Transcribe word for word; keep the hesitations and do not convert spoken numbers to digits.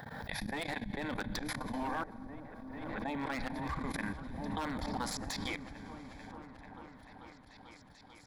If they had been of a different order, they might have proven unpleasant to you.